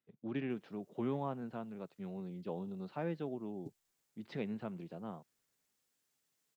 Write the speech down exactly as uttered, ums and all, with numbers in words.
우리를 주로 고용하는 사람들 같은 경우는 이제 어느 정도 사회적으로 위치가 있는 사람들이잖아.